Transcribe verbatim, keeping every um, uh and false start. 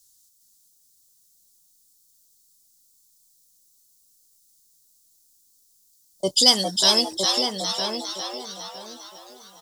T'es pleine, bah oui, t'es pleine, bah oui, t'es pleine.